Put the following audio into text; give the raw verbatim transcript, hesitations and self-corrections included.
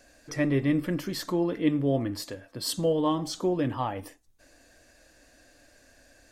Attended infantry school in Warminster, the Small Arms School in Hythe.